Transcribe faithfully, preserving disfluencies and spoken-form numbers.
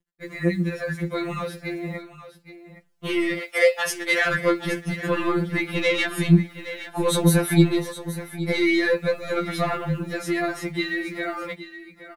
Desde podemos y aspirar cualquier tipo de ingeniería fin, como somos afines, y depende de la persona, ya sea si quiere dedicar o no quiere dedicar.